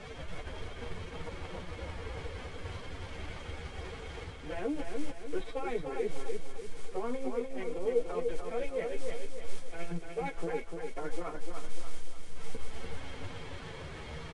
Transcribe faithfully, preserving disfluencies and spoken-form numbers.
Then, the sideways, forming the angle of the cutting edge, and backward are dry.